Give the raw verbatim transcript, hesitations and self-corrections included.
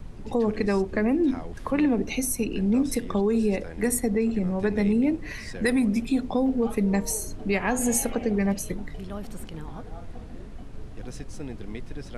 قوة كده. وكمان كل ما بتحسي ان انت قوية جسديا وبدنيا ده بيديكي قوة في النفس، بيعزز ثقتك بنفسك.